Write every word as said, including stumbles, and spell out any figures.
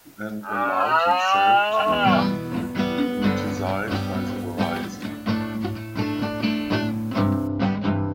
and allowed himself to be designed by the horizon.